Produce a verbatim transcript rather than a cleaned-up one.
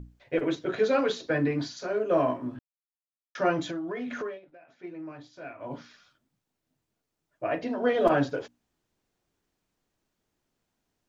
It was because I was spending so long trying to recreate that feeling myself, but I didn't realize that